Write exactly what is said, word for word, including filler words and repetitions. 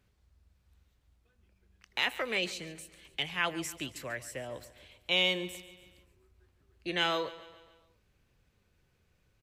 Affirmations and how we speak to ourselves. And, you know,